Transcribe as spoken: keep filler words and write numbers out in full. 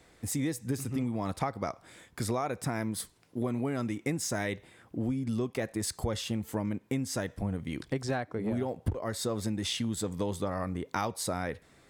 And see, this this is mm-hmm. the thing we want to talk about, because a lot of times when we're on the inside, we look at this question from an inside point of view. Exactly. Yeah. We don't put ourselves in the shoes of those that are on the outside.